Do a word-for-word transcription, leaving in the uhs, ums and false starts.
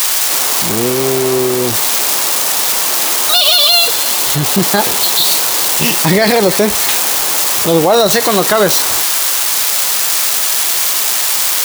Agárralos, eh. Los guardas, eh, cuando acabes.